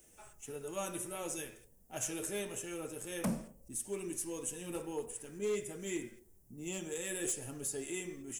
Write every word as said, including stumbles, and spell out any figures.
של הדבר הנפלא הזה. אשריכם, אשר יולדתכם, תזכו למצוות, שנים רבות, שתמיד תמיד נהיה מאלה שהמסייעים